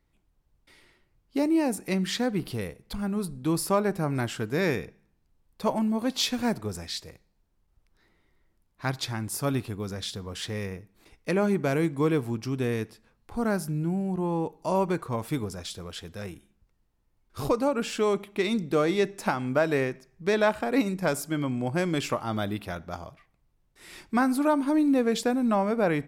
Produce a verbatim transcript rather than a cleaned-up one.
یعنی از امشبی که تو هنوز دو سالت هم نشده تا اون موقع چقدر گذشته؟ هر چند سالی که گذشته باشه الهی برای گل وجودت پر از نور و آب کافی گذشته باشه دایی. خدا رو شکر که این دایی تنبلت بالاخره این تصمیم مهمش رو عملی کرد بهار. منظورم همین نوشتن نامه برای